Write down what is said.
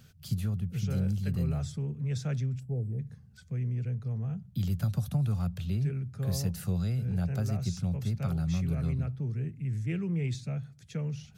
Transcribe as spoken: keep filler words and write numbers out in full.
że tego lasu nie sadził człowiek swoimi rękoma. Il est important de rappeler que cette forêt n'a pas été plantée par la main de l'homme. I w wielu miejscach wciąż